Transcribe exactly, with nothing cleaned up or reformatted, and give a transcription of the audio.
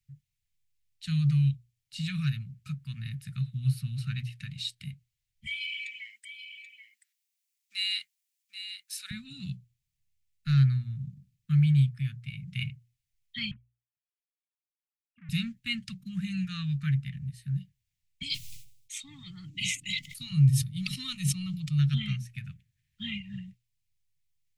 ちょうど地上波でも過去のやつが放送されてたりして、で、でそれをあの、まあ、見に行く予定で、はい、前編と後編が分かれてるんですよね。え、そうなんですね。そうなんですよ。今までそんなことなかったんですけど、はいはいはい、